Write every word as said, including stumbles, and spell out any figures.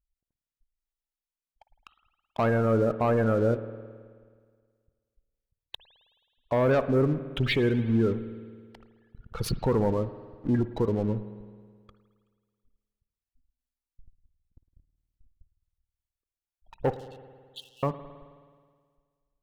Aynen öyle, aynen öyle. Ağrı yapmıyorum, tüm şeylerim büyüyor. Kasık korumamı, üylük korumamı. Ok. Ha.